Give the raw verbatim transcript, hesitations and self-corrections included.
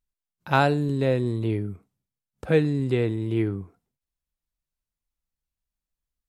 알렐류, 펄렐류